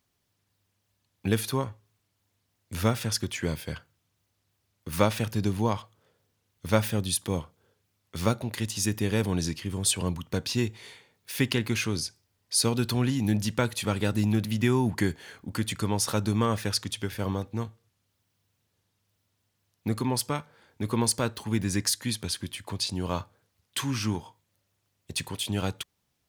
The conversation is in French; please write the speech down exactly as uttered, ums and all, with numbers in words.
Lève-toi, va faire ce que tu as à faire. Va faire tes devoirs, va faire du sport, va concrétiser tes rêves en les écrivant sur un bout de papier. Fais quelque chose, sors de ton lit, ne te dis pas que tu vas regarder une autre vidéo ou que, ou que tu commenceras demain à faire ce que tu peux faire maintenant. Ne commence pas, ne commence pas à te trouver des excuses parce que tu continueras toujours, et tu continueras tout.